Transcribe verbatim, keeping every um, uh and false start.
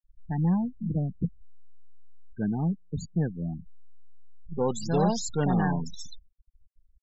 Canal dret. Canal esquerre. Tots dos canals.